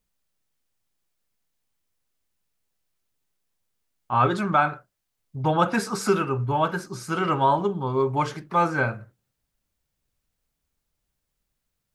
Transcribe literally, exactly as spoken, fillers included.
Abicim ben domates ısırırım. Domates ısırırım, aldın mı? Böyle boş gitmez yani.